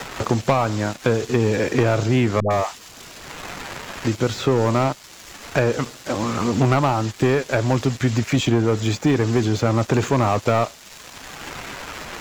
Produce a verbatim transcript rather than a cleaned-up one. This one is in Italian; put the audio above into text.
compagna e, e, e arriva di persona, è, è un, un amante è molto più difficile da gestire, invece se è una telefonata